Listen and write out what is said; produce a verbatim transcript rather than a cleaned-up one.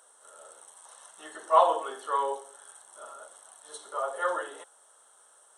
Uh, you could probably throw uh, just about every